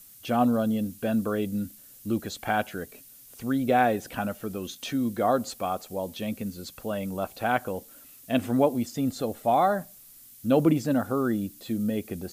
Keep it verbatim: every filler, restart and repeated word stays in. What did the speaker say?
Jon Runyan, Ben Braden, Lucas Patrick. Three guys kind of for those two guard spots while Jenkins is playing left tackle. And from what we've seen so far, nobody's in a hurry to make a